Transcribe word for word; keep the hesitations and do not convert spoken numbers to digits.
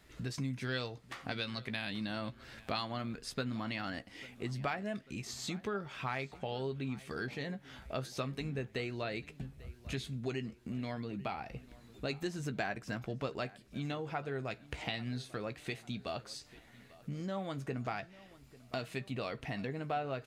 this new drill I've been looking at, you know, but I don't want to spend the money on it, is buy them a super high quality version of something that they like just wouldn't normally buy. Like, this is a bad example, but like, you know how they're like pens for like fifty bucks? No one's gonna buy a fifty dollar pen. They're gonna buy like